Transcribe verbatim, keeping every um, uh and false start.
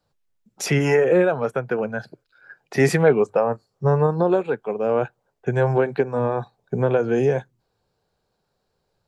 Sí, eran bastante buenas. Sí, sí me gustaban. No, no, no las recordaba. Tenía un buen que no, que no las veía.